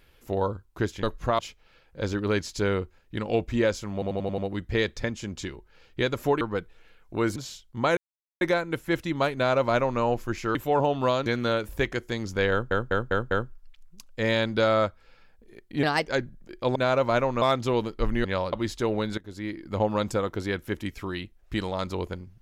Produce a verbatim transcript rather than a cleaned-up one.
for Christian Crouch as it relates to, you know, O P S and what we pay attention to. He had the forty, but was might have gotten to fifty, might not have. I don't know for sure. Four home runs in the thick of things there. And, uh, you know, I, I a lot of, I don't know. Alonso of New York probably still wins it because he, the home run title because he had fifty-three. Pete Alonso within